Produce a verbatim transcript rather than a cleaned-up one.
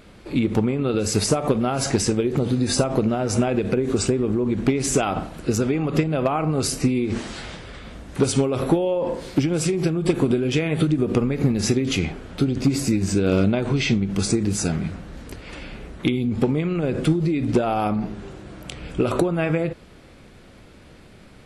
je pomembno, da se vsak od nas, ker se verjetno tudi vsak od nas znajde preko slej v vlogi pesa, zavemo te nevarnosti, da smo lahko že naslednji trenutek udeleženi tudi v prometni nesreči, tudi tisti z najhujšimi posledicami. In pomembno je tudi, da lahko največ